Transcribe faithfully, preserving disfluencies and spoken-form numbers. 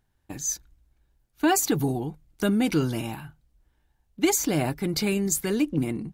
First of all, the middle layer. This layer contains the lignin,